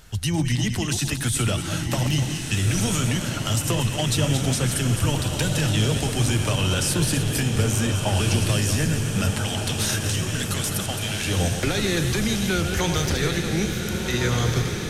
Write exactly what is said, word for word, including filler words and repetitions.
D'immobilier pour ne citer que cela. Parmi les nouveaux venus, un stand entièrement consacré aux plantes d'intérieur proposé par la société basée en région parisienne, Ma Plante. Guillaume Lacoste en est le gérant. Là, il y a deux mille plantes d'intérieur du coup, et un peu